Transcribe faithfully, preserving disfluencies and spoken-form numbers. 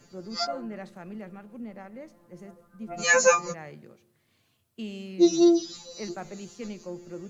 producto donde las familias más vulnerables les es difícil acceder a ellos. Y el papel higiénico, producto